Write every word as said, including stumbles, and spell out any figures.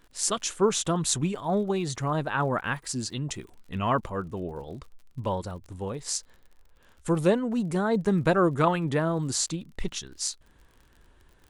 Such fir stumps we always drive our axes into, in our part of the world," bawled out the voice, "for then we guide them better going down the steep pitches."